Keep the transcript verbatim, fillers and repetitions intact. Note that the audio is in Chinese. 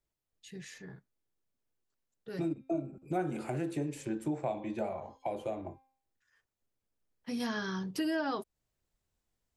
确实，那对。那那你还是坚持租房比较划算吗？哎呀，这个。